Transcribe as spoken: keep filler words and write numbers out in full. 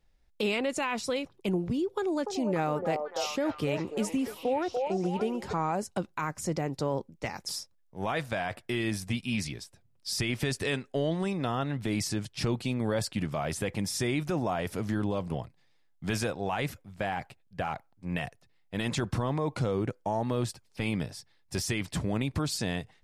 And it's Ashley, and we want to let you know that choking is the fourth leading cause of accidental deaths. LifeVac is the easiest, safest, and only non-invasive choking rescue device that can save the life of your loved one. Visit life vac dot net and enter promo code ALMOSTFAMOUS to save twenty percent